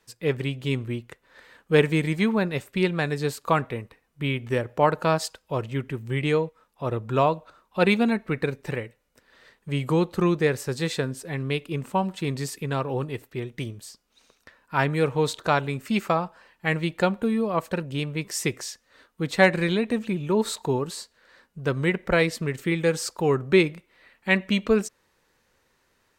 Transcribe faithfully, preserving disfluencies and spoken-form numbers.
every game week, where we review an F P L manager's content, be it their podcast or YouTube video or a blog or even a Twitter thread. We go through their suggestions and make informed changes in our own F P L teams. I'm your host Carling FIFA, and we come to you after game week six, which had relatively low scores. The mid-price midfielders scored big, and people